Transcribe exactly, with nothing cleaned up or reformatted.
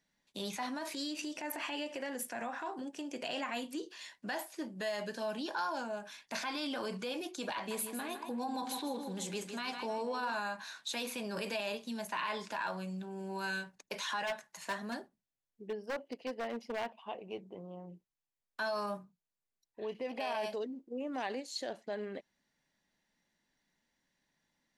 يعني فاهمة، في في كذا حاجة كده الصراحة ممكن تتقال عادي، بس ب- بطريقة تخلي اللي قدامك يبقى بيسمعك وهو مبسوط، مش بيسمعك وهو شايف انه ايه ده يا ريتني ما سألت، او انه اتحركت، فاهمة. بالظبط كده، انت معاكي حق جدا يعني. اه. وترجع آه، تقولي ايه، معلش اصلا